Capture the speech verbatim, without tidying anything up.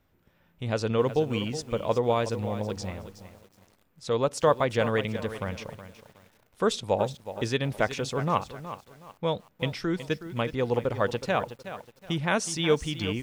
He has a notable wheeze, but otherwise a normal exam. So let's start by generating the differential. First of all, is it infectious or not? Well, in truth, it might be a little bit hard to tell. He has C O P D,